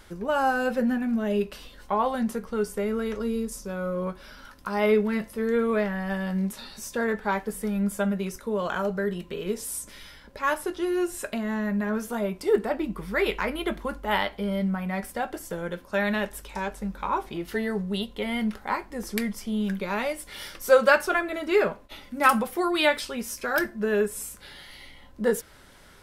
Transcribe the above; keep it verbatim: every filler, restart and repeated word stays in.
love. And then I'm like all into Closé lately, so I went through and started practicing some of these cool Alberti bass passages, and I was like, dude, that'd be great. I need to put that in my next episode of Clarinets, Cats, and Coffee for your weekend practice routine, guys. So that's what I'm gonna do. Now, before we actually start this, this